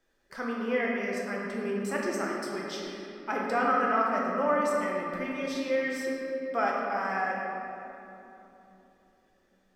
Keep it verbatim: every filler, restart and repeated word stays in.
Coming here is I'm doing set designs, which I've done on and off at the Norris and in previous years, but uh,